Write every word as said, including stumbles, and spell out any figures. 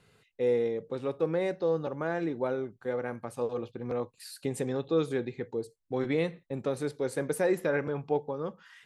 Eh, pues lo tomé todo normal, igual que habrán pasado los primeros quince minutos, yo dije, pues muy bien, entonces pues empecé a distraerme un poco, ¿no?